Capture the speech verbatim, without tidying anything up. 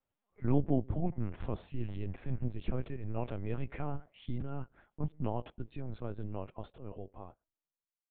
Lobopuden-Fossilien finden sich heute in Nordamerika, China und Nord- bzw. Nordosteuropa.